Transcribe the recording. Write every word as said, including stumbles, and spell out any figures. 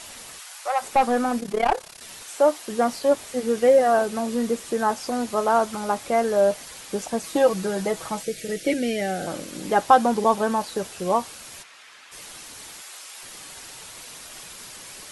Voilà, c'est pas vraiment l'idéal. Sauf, bien sûr, si je vais euh, dans une destination, voilà, dans laquelle euh, je serais sûre de d'être en sécurité, mais euh, il n'y a pas d'endroit vraiment sûr, tu vois.